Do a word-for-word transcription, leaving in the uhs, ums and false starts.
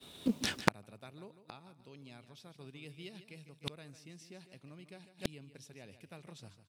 para tratarlo a doña Rosa Rodríguez Díaz, que es doctora en Ciencias Económicas y Empresariales. ¿Qué tal, Rosa?